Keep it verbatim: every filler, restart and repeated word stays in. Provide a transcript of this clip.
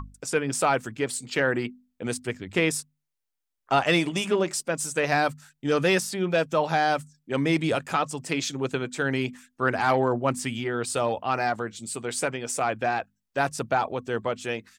setting aside for gifts and charity in this particular case. Uh, any legal expenses they have, you know, they assume that they'll have, you know, maybe a consultation with an attorney for an hour once a year or so on average. And so they're setting aside that. That's about what they're budgeting.